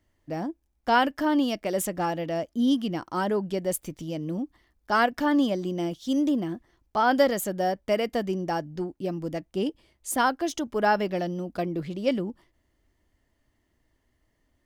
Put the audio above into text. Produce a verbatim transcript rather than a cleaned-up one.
ರ ಕಾರ್ಖಾನೆಯ ಕೆಲಸಗಾರರ ಈಗಿನ ಆರೋಗ್ಯದ ಸ್ಥಿತಿಯನ್ನು ಕಾರ್ಖಾನೆಯಲ್ಲಿನ ಹಿಂದಿನ ಪಾದರಸದ ತೆರೆತದಿಂದಾದ್ದು ಎಂಬುದಕ್ಕೆ ಸಾಕಷ್ಟು ಪುರಾವೆಗಳನ್ನು ಕಂಡುಹಿಡಿಯಲು